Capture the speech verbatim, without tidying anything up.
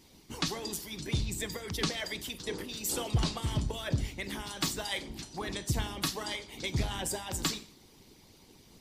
Rosary bees and Virgin Mary keep the peace on my mind, but in hindsight, when the time's right, in God's eyes, is he